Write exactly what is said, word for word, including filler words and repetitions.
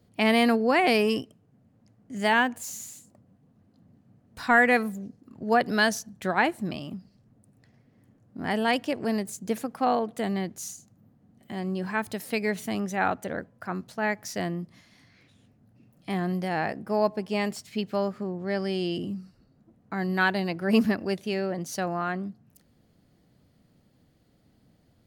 And in a way, that's part of what must drive me. I like it when it's difficult and it's and you have to figure things out that are complex and and uh, go up against people who really are not in agreement with you and so on.